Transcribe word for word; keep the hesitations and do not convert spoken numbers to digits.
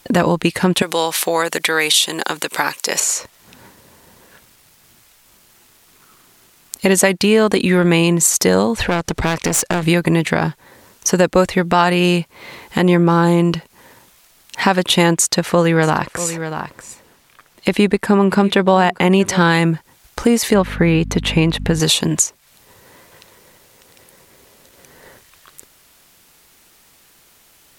that will be comfortable for the duration of the practice. It is ideal that you remain still throughout the practice of Yoga Nidra so that both your body and your mind have a chance to fully relax. Fully relax. If you become uncomfortable at any time, please feel free to change positions.